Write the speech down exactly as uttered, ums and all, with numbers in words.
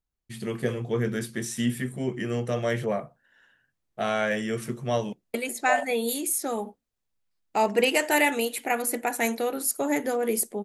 mostrou que é num corredor específico e não tá mais lá. Aí eu fico maluco. Eles fazem isso obrigatoriamente para você passar em todos os corredores,